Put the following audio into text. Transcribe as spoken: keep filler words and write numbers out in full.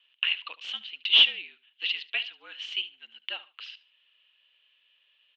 I have got something to show you that is better worth seeing than the ducks.